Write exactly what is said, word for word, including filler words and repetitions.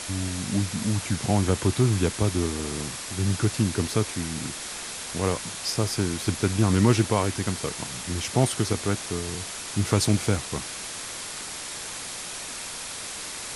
Ou, ou, ou tu prends une vapoteuse où il n'y a pas de, de nicotine, comme ça tu... Voilà, ça c'est c'est peut-être bien, mais moi j'ai pas arrêté comme ça, quoi. Mais je pense que ça peut être euh, une façon de faire, quoi.